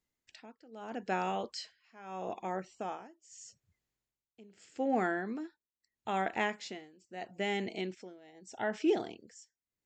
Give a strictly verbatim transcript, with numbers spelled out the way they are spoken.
talked a lot about how our thoughts inform our actions that then influence our feelings.